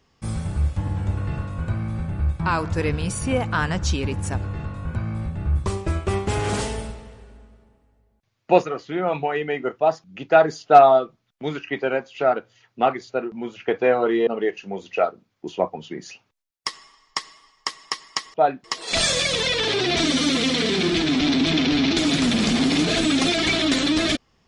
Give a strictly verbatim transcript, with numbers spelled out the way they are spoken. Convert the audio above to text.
Autor emisije Ana Ćirica. Pozdrav svima, moje ime je Igor Pask, gitarista, muzički teoretičar, magistar muzičke teorije, jednom riječi muzičar u svakom smislu. Pa...